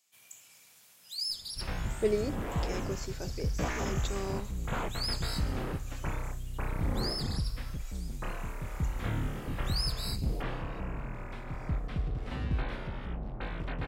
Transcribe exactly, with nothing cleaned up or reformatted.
Really? Okay, go see first. Wait, Nigel.